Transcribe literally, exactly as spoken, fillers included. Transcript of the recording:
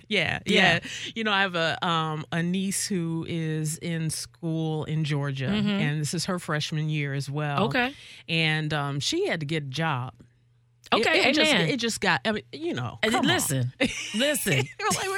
Yeah, yeah, yeah. You know, I have a um, a niece who is in school in Georgia, mm-hmm. and this is her freshman year as well. Okay. And um, she had to get a job. Okay, it, it, just, it just got, I mean, you know, come Listen, on. listen.